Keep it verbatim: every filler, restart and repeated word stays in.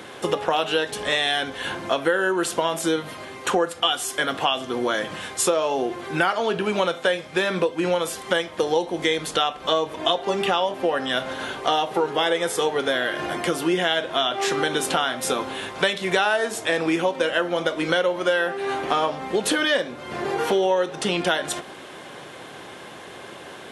of the project and a very responsive towards us in a positive way. So not only do we want to thank them, but we want to thank the local GameStop of Upland, California uh, for inviting us over there, because we had a tremendous time. So thank you guys, and we hope that everyone that we met over there um, will tune in for the Teen Titans.